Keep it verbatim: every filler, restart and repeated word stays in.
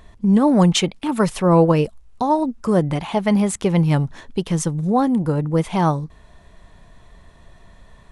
No one should ever throw away all good that heaven has given him because of one good withheld.